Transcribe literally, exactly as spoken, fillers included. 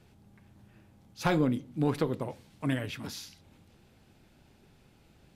最後にもう一言お願いします。